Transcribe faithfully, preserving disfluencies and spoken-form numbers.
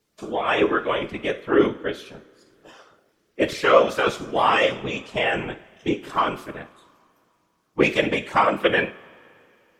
It's why we're going to get through, Christians. It shows us why we can be confident. We can be confident